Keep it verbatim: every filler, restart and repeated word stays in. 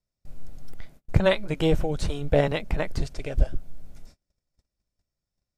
Connect the Gear fourteen bayonet connectors together.